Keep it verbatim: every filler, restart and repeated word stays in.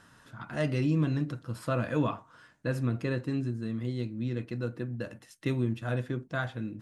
في حقها جريمة ان انت تكسرها، اوعى. لازما كده تنزل زي ما هي كبيرة كده وتبدأ تستوي مش عارف ايه وبتاع، عشان